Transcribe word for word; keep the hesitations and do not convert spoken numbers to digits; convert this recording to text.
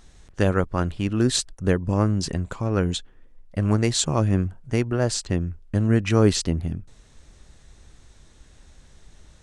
Thereupon he loosed their bonds and collars, and when they saw him, they blessed him and rejoiced in him.